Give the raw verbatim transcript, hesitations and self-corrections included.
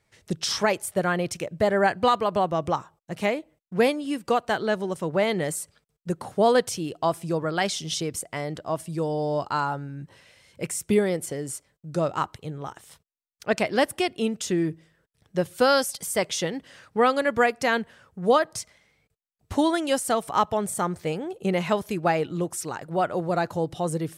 the traits that I need to get better at, blah, blah, blah, blah, blah. Okay? When you've got that level of awareness, the quality of your relationships and of your um, experiences go up in life. Okay, let's get into the first section where I'm going to break down what pulling yourself up on something in a healthy way looks like, what or what I call positive